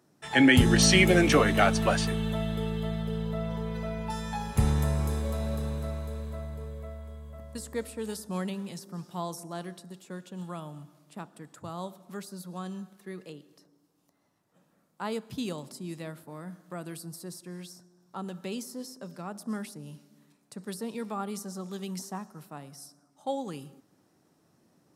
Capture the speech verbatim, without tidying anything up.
And may you receive and enjoy God's blessing. The scripture this morning is from Paul's letter to the church in Rome, chapter twelve, verses one through eight. I appeal to you, therefore, brothers and sisters, on the basis of God's mercy, to present your bodies as a living sacrifice, holy,